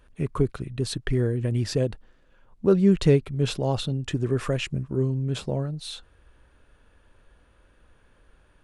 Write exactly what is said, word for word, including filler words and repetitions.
It quickly disappeared, and he said, "Will you take Miss Lawson to the refreshment room, Miss Lawrence?"